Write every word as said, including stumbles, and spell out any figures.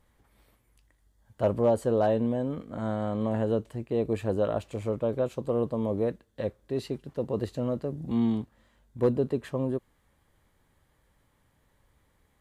তারপর আছে লাইনম্যান নয় হাজার থেকে একুশ হাজার আটশোশো টাকা, সতেরোতম গ্রেড, একটি স্বীকৃত প্রতিষ্ঠান হতে বৈদ্যুতিক সংযোগ